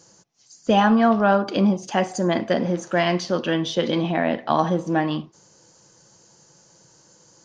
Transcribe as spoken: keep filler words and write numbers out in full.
Samuel wrote in his testament that his grandchildren should inherit all his money.